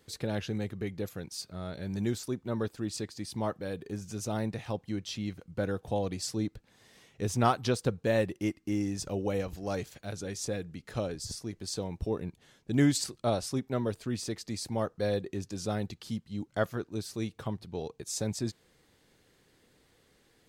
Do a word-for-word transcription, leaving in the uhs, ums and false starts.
This can actually make a big difference. Uh, and the new Sleep Number three sixty smart bed is designed to help you achieve better quality sleep. It's not just a bed, it is a way of life, as I said, because sleep is so important. The new uh, Sleep Number three sixty smart bed is designed to keep you effortlessly comfortable. It senses